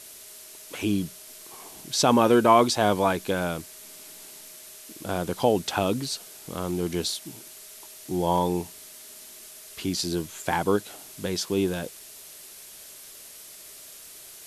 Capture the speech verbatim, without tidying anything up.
he, some other dogs have like, uh, uh, they're called tugs. Um, they're just long pieces of fabric, basically, that